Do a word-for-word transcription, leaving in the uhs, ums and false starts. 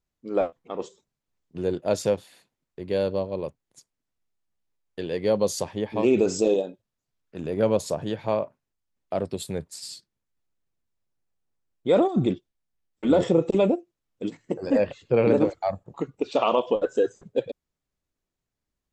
لا، ارسطو. للأسف إجابة غلط. الإجابة الصحيحة، ليه ده ازاي يعني؟ الإجابة الصحيحة أرتوسنيتس. يا راجل، في ب- الاخر طلع ده. في الآخر طلع اللي ده أنت انا مش عارفه. كنتش اعرفه اساسا.